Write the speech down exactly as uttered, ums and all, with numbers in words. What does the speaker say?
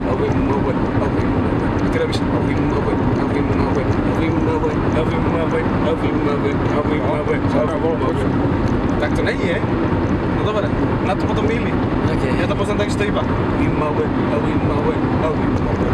Elvin mengawal, Elvin mengawal. Kita bisa Elvin mengawal, Elvin mengawal, Elvin mengawal, Elvin mengawal, Elvin mengawal, Elvin mengawal, Elvin mengawal. Tak tu nej eh? Nada bara. Nato potom mili. Okej. Jag tar på sån där styva. Elvin mengawal, Elvin mengawal, Elvin mengawal.